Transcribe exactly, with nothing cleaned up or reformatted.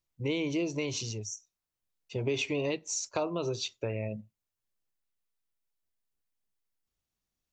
Ne yiyeceğiz, ne içeceğiz? Şimdi beş bin et kalmaz açıkta yani.